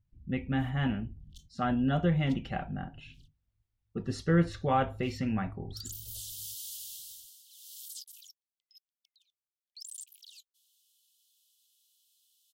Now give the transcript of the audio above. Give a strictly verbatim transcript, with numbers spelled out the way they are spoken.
McMahon signed another handicap match, with the Spirit Squad facing Michaels.